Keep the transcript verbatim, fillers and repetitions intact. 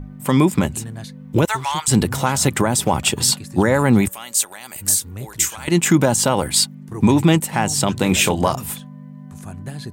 from movement. Whether mom's into classic dress watches, rare and refined ceramics, or tried and true bestsellers, Movement has something she'll love.